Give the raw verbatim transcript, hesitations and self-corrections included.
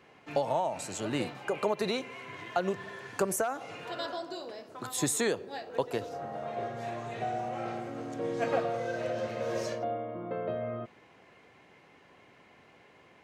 Oran, c'est joli. Com comment tu dis? À nous, comme ça? Comme un bandeau, ouais. Je suis sûr? Ouais. Ok.